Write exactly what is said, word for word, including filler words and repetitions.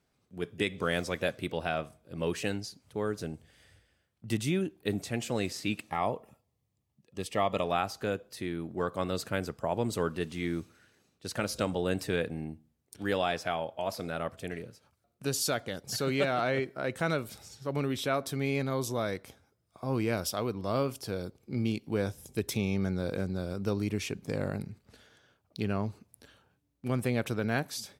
with big brands like that, people have emotions towards. And did you intentionally seek out this job at Alaska to work on those kinds of problems, or did you just kind of stumble into it and realize how awesome that opportunity is? The second. So yeah, I, I kind of, someone reached out to me and I was like, oh yes, I would love to meet with the team and the, and the, the leadership there. And, you know, one thing after the next,